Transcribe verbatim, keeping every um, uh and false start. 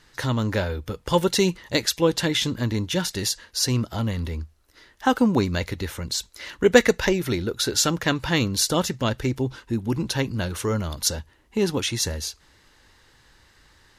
come and go, but poverty, exploitation and injustice seem unending. How can we make a difference? Rebecca Pavley looks at some campaigns started by people who wouldn't take no for an answer. Here's what she says.